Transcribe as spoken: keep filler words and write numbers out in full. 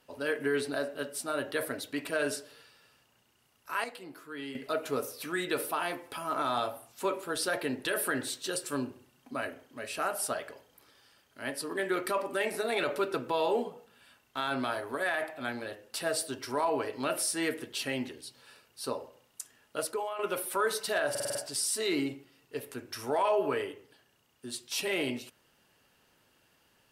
Well, there, there's not, that's not a difference, because I can create up to a three to five uh, foot per second difference just from my, my shot cycle. All right, so we're going to do a couple things. Then I'm going to put the bow on my rack and I'm going to test the draw weight, and let's see if it changes. So let's go on to the first test to see if the draw weight is changed.